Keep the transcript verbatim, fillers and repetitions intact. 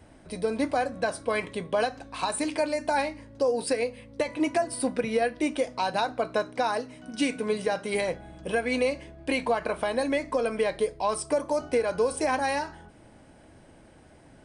प्रतिद्वंदी पर दस पॉइंट की बढ़त हासिल कर लेता है तो उसे टेक्निकल सुपीरियरिटी के आधार पर तत्काल जीत मिल जाती है। रवि ने प्री क्वार्टर फाइनल में कोलंबिया के ऑस्कर को तेरह दो से हराया